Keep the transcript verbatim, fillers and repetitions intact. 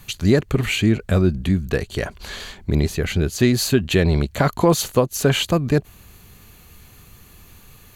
Štliet përfshir edhe dy vdekje. Ministrja e Shëndetësisë Gjeni Mikakos thotë se shtatëdhjetë